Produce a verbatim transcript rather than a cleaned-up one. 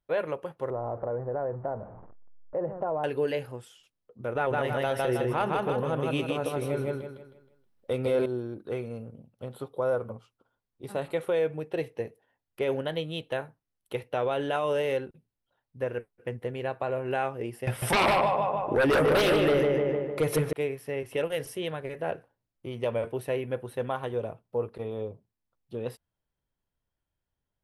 verlo pues por la, a través de la ventana. Él estaba algo lejos, ¿verdad? Una distancia dibujando con unos amiguitos así en el, en el, en, en sus cuadernos. ¿Y sabes qué fue muy triste? Que una niñita que estaba al lado de él, de repente mira para los lados y dice, ¡Fua! ¡Huele horrible! Que se, que se hicieron encima, ¿qué tal? Y ya me puse ahí, me puse más a llorar, porque yo decía,